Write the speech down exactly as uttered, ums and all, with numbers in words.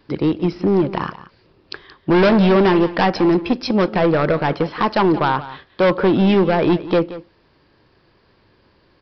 들이 있습니다. 물론 이혼하기까지는 피치 못할 여러 가지 사정과 또 그 이유가 있겠